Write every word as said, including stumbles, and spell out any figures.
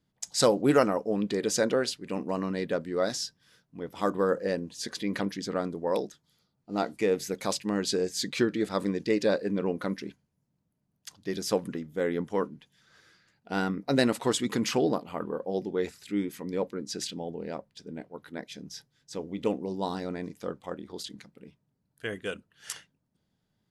So we run our own data centers. We don't run on A W S. We have hardware in sixteen countries around the world. And that gives the customers a security of having the data in their own country. Data sovereignty, very important. Um, and then, of course, we control that hardware all the way through from the operating system all the way up to the network connections. So we don't rely on any third-party hosting company. Very good.